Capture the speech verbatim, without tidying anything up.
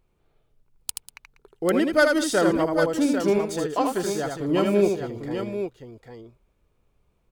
Onipa bi hyɛ mpaboa tuntum te ɔfisi akonnwa mu kenkan.